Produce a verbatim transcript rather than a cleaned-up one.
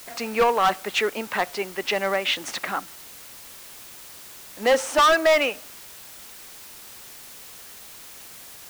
impacting your life, but you're impacting the generations to come. And there's so many